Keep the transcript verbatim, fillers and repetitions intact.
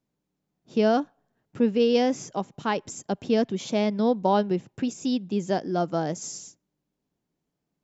here purveyors of pipes appear to share no bond with prissy dessert lovers